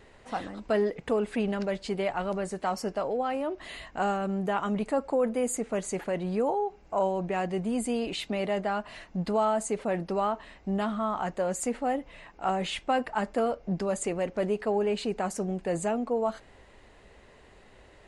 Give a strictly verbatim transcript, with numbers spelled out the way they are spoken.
خپل ټول فری نمبر چې دی هغه به تاسو ته وایم د امریکا کوډ دی صفر صفر یو او بیا د دیزي شمیره دا دوا صفر دوا نه اته صفر شپږ اته دوا صفر په دې کولای شي تاسو مونږ ته زنګ وخت